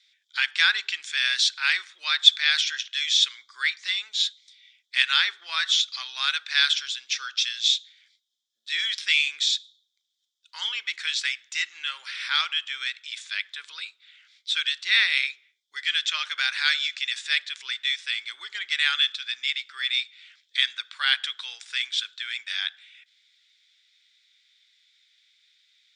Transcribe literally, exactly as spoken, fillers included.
I've got to confess, I've watched pastors do some great things, and I've watched a lot of pastors in churches do things only because they didn't know how to do it effectively. So today, we're going to talk about how you can effectively do things, and we're going to get down into the nitty-gritty and the practical things of doing that.